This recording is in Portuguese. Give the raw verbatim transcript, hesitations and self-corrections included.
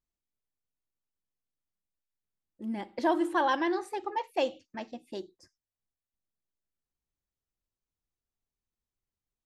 Né? Já ouvi falar, mas não sei como é feito. Como é que é feito?